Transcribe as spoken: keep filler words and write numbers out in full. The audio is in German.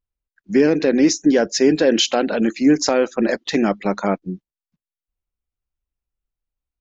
Während der nächsten Jahrzehnte entstand eine Vielzahl von Eptinger-Plakaten.